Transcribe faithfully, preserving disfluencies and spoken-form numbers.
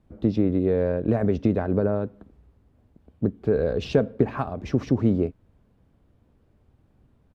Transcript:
بتيجي لعبة جديدة على البلد بت... الشاب بيلحقها بيشوف شو هي.